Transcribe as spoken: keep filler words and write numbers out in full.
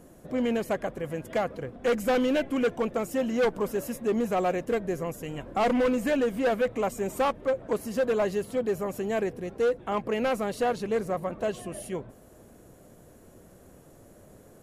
Depuis mille neuf cent quatre-vingt-quatre, examiner tous les contentieux liés au processus de mise à la retraite des enseignants, harmoniser les vies avec la SENSAP au sujet de la gestion des enseignants retraités en prenant en charge leurs avantages sociaux.